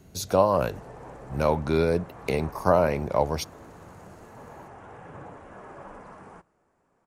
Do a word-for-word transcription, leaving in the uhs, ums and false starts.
is gone. No good in crying over